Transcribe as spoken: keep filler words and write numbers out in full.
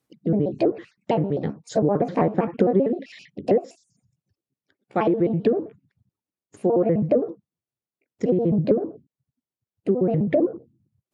you need to terminal. So what is five factorial? It is five into four into three into two into